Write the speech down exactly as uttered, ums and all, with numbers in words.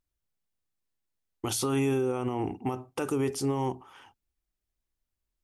まあ、そういう、あの、全く別の